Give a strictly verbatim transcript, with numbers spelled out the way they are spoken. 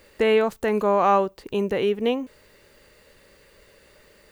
They often go out in the evening.